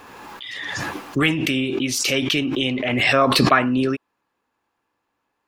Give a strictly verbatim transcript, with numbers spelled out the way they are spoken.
Rinty is taken in and helped by Neely.